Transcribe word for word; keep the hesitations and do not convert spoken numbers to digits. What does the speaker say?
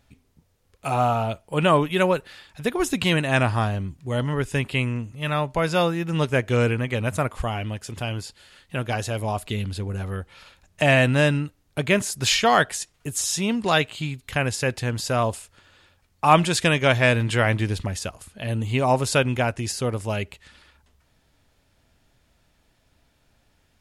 Uh, oh no, you know what? I think it was the game in Anaheim where I remember thinking, you know, Barzal, you didn't look that good. And again, that's not a crime. Like sometimes, you know, guys have off games or whatever. And then against the Sharks, it seemed like he kind of said to himself, I'm just going to go ahead and try and do this myself. And he all of a sudden got these sort of like